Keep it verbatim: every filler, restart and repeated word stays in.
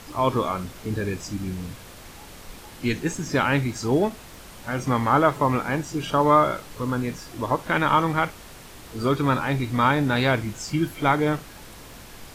Auto an, hinter der Ziellinie. Jetzt ist es ja eigentlich so, als normaler Formel eins Zuschauer, wenn man jetzt überhaupt keine Ahnung hat, sollte man eigentlich meinen, naja, die Zielflagge